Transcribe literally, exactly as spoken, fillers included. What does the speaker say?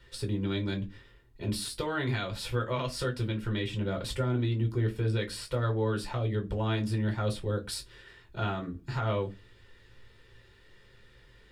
City, New England, and Storinghouse for all sorts of information about astronomy, nuclear physics, Star Wars, how your blinds in your house works, um, how